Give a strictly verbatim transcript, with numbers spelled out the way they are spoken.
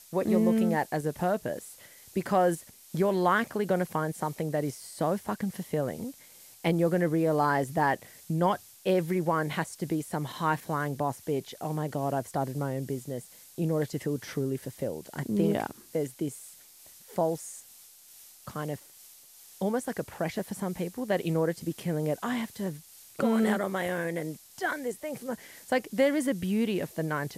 what you're mm. looking at as a purpose, because you're likely going to find something that is so fucking fulfilling, and you're going to realize that not everyone has to be some high-flying boss bitch, oh my God, I've started my own business, in order to feel truly fulfilled. I think yeah. there's this false kind of, almost like a pressure for some people that in order to be killing it, I have to have gone mm. out on my own and done this thing. For my... It's like there is a beauty of the nine to